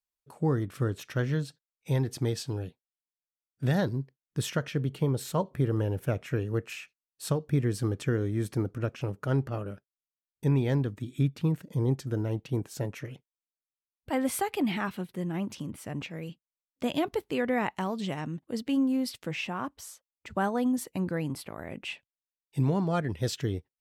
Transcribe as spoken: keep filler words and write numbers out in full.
quarried for its treasures and its masonry. Then, the structure became a saltpeter manufactory, which saltpeter is a material used in the production of gunpowder, in the end of the eighteenth and into the nineteenth century. By the second half of the nineteenth century, the amphitheater at Elgem was being used for shops, dwellings, and grain storage. In more modern history,